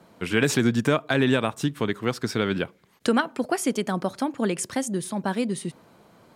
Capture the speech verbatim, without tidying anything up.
Je laisse les auditeurs aller lire l'article pour découvrir ce que cela veut dire. Thomas, pourquoi c'était important pour l'Express de s'emparer de ce